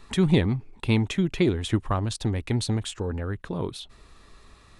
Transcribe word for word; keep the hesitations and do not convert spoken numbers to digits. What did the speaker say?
To him came two tailors who promised to make him some extraordinary clothes.